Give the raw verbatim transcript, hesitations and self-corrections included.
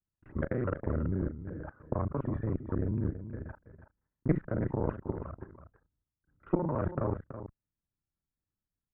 Ne eivät ole myyttejä, vaan tosi seikkojen myyttejä. Mistä ne koostuvat? Suomalaistausta